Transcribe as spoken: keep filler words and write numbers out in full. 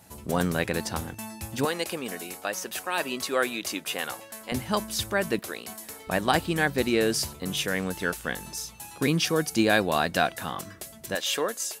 one leg at a time. Join the community by subscribing to our YouTube channel and help spread the green by liking our videos and sharing with your friends. green shorts D I Y dot com. That's shorts